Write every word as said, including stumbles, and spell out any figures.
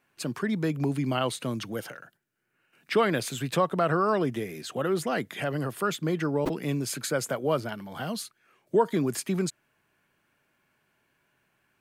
some pretty big movie milestones with her. Join us as we talk about her early days, what it was like having her first major role in the success that was Animal House, working with Steven